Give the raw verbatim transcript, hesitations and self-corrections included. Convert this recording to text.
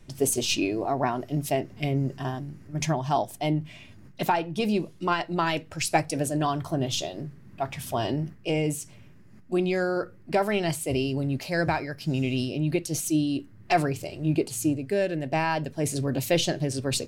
this issue around infant and um, maternal health. And if I give you my, my perspective as a non-clinician, Doctor Flynn, is when you're governing a city, when you care about your community and you get to see everything, you get to see the good and the bad, the places we're deficient, the places we're sick,